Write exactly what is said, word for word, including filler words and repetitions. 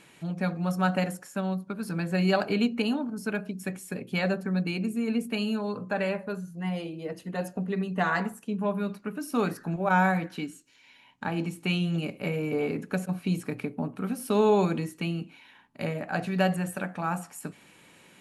Então, tem algumas matérias que são outros professores, mas aí ela- ele tem uma professora fixa que, se- que é da turma deles e eles têm o- tarefas, né, e atividades complementares que envolvem outros professores, como artes. Aí eles têm é, educação física, que é com outros professores, tem é, atividades extraclasses, que são